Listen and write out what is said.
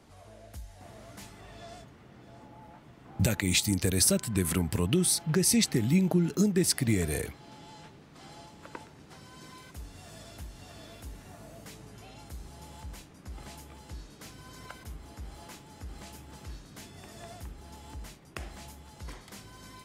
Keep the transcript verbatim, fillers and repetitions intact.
Dacă ești interesat de vreun produs, găsește linkul în descriere.